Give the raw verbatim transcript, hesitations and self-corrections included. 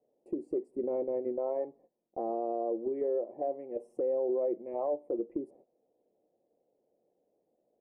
two hundred sixty-nine ninety-nine. Uh, we are having a sale right now for the piece.